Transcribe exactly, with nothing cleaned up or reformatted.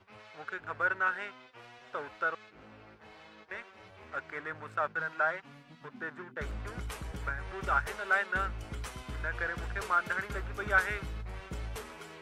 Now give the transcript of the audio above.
मूंखे ख़बर नाहे त उत्तर में अकेले मुसाफ़िरनि लाइ हुते जूं टैक्सियूं महफ़ूज़ आहिनि अलाए न, इन करे मूंखे मांधाणी लॻी पई आहे।